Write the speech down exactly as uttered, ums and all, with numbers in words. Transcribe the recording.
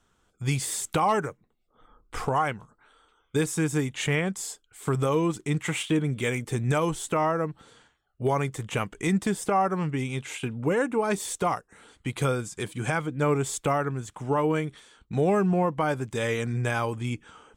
the Stardom Primer. This is a chance for those interested in getting to know Stardom, wanting to jump into Stardom and being interested. Where do I start? Because if you haven't noticed, Stardom is growing more and more by the day, and now the